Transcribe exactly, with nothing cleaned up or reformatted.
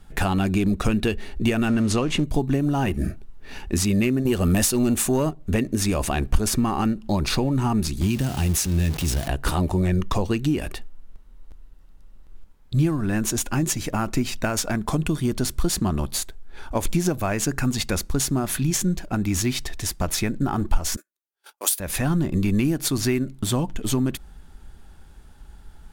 Körner geben könnte, die an einem solchen Problem leiden. Sie nehmen Ihre Messungen vor, wenden sie auf ein Prisma an und schon haben Sie jede einzelne dieser Erkrankungen korrigiert. Neuralens ist einzigartig, da es ein konturiertes Prisma nutzt. Auf diese Weise kann sich das Prisma fließend an die Sicht des Patienten anpassen. Aus der Ferne in die Nähe zu sehen, sorgt somit